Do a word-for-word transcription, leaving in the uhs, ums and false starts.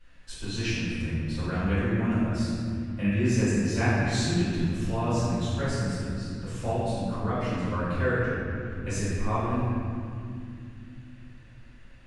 Exposition of things around every one of us, and it is as exactly suited to the flaws and excrescences, the faults and corruptions of our character, as if Providence